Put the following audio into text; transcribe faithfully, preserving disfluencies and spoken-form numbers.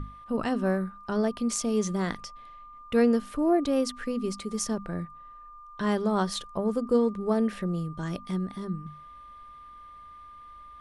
However, all I can say is that, during the four days previous to the supper, I lost all the gold won for me by M M